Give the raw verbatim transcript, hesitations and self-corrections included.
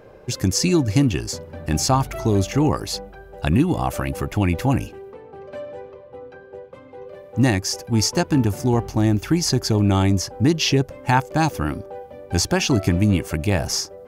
concealed hinges, and soft close drawers, a new offering for twenty twenty. Next, we step into Floor Plan thirty-six oh nine's midship half bathroom, especially convenient for guests.